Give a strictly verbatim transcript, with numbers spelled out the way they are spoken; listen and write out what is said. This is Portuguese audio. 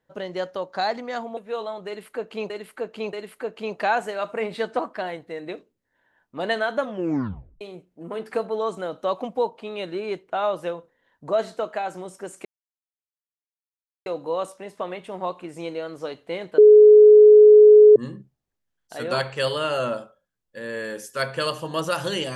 aprender a tocar, ele me arruma o violão dele, fica aqui, ele fica aqui, ele fica aqui em casa, eu aprendi a tocar, entendeu? Mas não é nada muito, muito cabuloso, não. Eu toco um pouquinho ali e tal. Eu gosto de tocar as músicas que eu gosto, principalmente um rockzinho ali, anos oitenta. Hum? Você Aí dá eu aquela, é, você dá aquela famosa arranhada.